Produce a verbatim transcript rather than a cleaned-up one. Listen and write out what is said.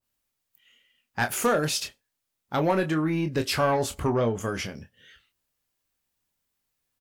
At first, I wanted to read the Charles Perrault version.